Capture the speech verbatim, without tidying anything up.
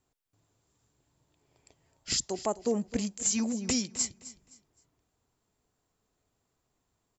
что потом прийти убить